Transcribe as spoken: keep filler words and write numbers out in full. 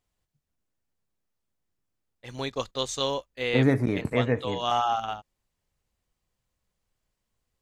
Es muy costoso Es eh, decir, en es decir, cuanto a...